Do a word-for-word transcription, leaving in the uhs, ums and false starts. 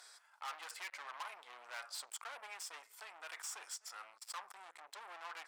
I'm just here to remind you that subscribing is a thing that exists and something you can do in order